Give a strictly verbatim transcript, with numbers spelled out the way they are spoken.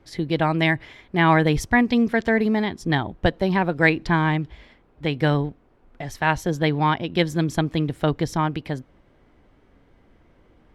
who get on there. Now, are they sprinting for thirty minutes? No, but they have a great time. They go as fast as they want. It gives them something to focus on because